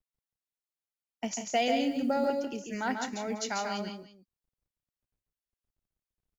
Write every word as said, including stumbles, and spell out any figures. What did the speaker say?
A sailing boat is much more challenging.